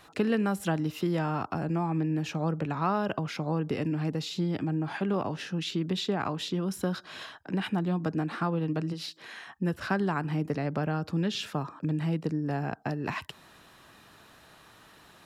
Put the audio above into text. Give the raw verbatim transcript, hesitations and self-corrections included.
كل النظرة اللي فيها نوع من شعور بالعار أو شعور بأنه هيدا الشيء منه حلو أو شو شيء بشع أو شيء وسخ، نحن اليوم بدنا نحاول نبلش نتخلى عن هيدا العبارات ونشفى من هيدا الأحكام.